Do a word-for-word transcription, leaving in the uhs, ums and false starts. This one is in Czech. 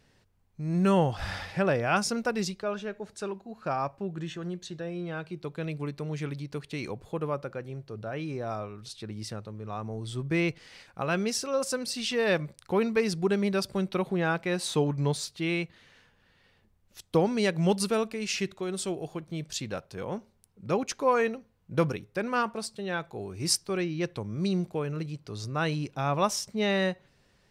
No, hele, já jsem tady říkal, že jako v celku chápu, když oni přidají nějaký tokeny kvůli tomu, že lidi to chtějí obchodovat, tak ať jim to dají a prostě lidi si na tom vylámou zuby, ale myslel jsem si, že Coinbase bude mít aspoň trochu nějaké soudnosti v tom, jak moc velký shitcoin jsou ochotní přidat, jo? Dogecoin, dobrý, ten má prostě nějakou historii, je to meme coin, lidi to znají a vlastně